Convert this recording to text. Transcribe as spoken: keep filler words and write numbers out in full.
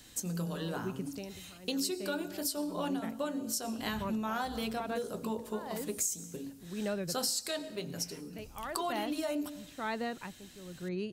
som kan holde varmen. En tyk gummiplateau under bunden, som er meget lækker blød at gå på og fleksibel. Så skønt vinterstøvle. God idé lige at indprøve.